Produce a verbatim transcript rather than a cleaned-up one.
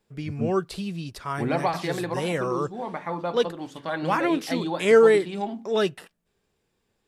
be more T V time. والاربع ايام اللي بروح كل اسبوع بحاول بقى بقدر المستطاع ان هم اي وقت فاضي فيهم like